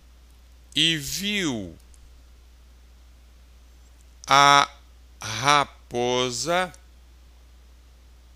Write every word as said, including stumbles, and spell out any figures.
e viu a raposa